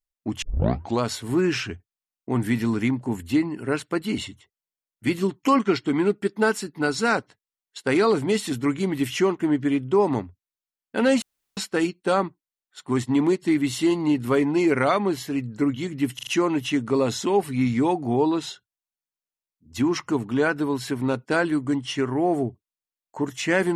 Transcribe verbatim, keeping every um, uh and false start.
Учил класс выше. Он видел Римку в день раз по десять. Видел только, что минут пятнадцать назад стояла вместе с другими девчонками перед домом. Она и стоит там, сквозь немытые весенние двойные рамы, среди других девчоночьих голосов ее голос. Дюшка вглядывался в Наталью Гончарову, курчавенькую,